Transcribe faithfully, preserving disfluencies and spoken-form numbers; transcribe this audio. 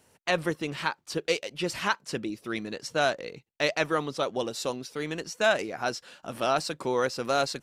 everything had to, it just had to be three minutes thirty. Everyone was like, well, a song's three minutes thirty. It has a verse, a chorus, a verse, a